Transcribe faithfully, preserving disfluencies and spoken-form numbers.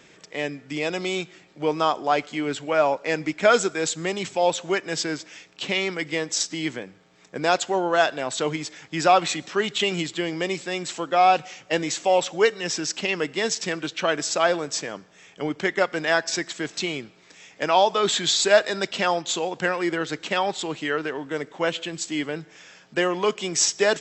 And the enemy will not like you as well. And because of this, many false witnesses came against Stephen. And that's where we're at now. So he's, he's obviously preaching. He's doing many things for God. And these false witnesses came against him to try to silence him. And we pick up in Acts six fifteen. And all those who sat in the council, apparently there's a council here that were going to question Stephen. They were looking steadfastly